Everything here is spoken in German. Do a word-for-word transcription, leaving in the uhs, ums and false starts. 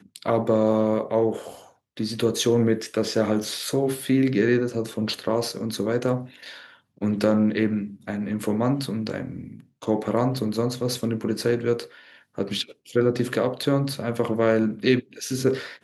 aber auch die Situation mit, dass er halt so viel geredet hat von Straße und so weiter und dann eben ein Informant und ein Kooperant und sonst was von der Polizei wird, hat mich relativ geabturnt, einfach weil eben, es ist,